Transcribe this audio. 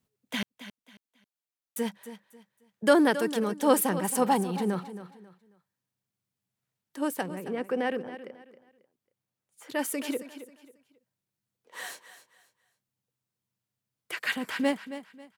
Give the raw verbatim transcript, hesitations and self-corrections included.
どんな時も父さんがそばにいるの。父さんがいなくなるなんて辛すぎる。だからダメ。